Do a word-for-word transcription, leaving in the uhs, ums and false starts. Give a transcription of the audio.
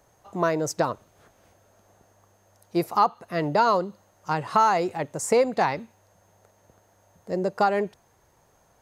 minus down. If up and down are high at the same time, then the current